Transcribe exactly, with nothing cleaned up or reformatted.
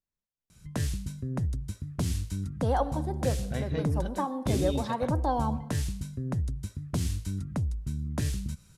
Vậy ông có thích được Đấy, được, được sống trong thế giới của Harry Potter không?